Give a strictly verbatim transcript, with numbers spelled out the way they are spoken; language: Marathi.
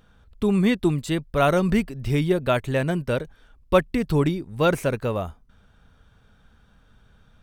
तुम्ही तुमचे प्रारंभिक ध्येय गाठल्यानंतर पट्टी थोडी वर सरकवा.